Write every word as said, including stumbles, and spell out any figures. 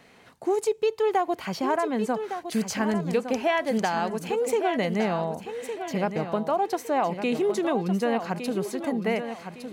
굳이 삐뚤다고 다시 하라면서 주차는 이렇게 해야 된다고 생색을 내네요. 제가 몇 번 떨어졌어야 어깨에 힘주며 운전을 가르쳐줬을 텐데